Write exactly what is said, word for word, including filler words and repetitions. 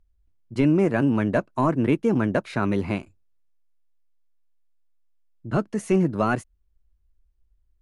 जिनमें रंग मंडप और नृत्य मंडप शामिल हैं। भक्त सिंह द्वार